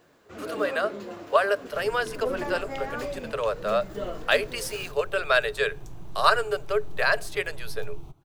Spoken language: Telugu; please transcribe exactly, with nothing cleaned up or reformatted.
అద్భుతమైన వాళ్ళ త్రైమాసిక ఫలితాలు ప్రకటించిన తర్వాత ఐటీసీ హోటల్ మేనేజర్ ఆనందంతో డాన్స్ చేయడం చూశాను.